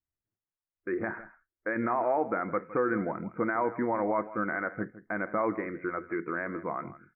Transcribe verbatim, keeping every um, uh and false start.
Yeah. And not all of them, but certain ones. So now if you want to watch certain N F L games, you're going to have to do it through Amazon.